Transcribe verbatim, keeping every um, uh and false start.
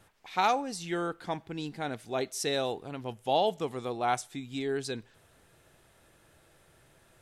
how has your company kind of Lightsail kind of evolved over the last few years? And